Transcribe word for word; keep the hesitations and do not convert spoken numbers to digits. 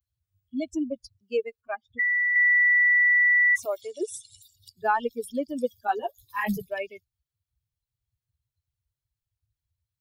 little bit gave a crush to saute this. Garlic is little bit color, add the dried